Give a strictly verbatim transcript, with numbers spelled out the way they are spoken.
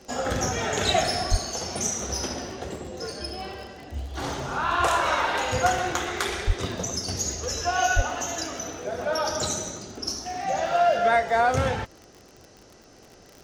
Back, Gavin.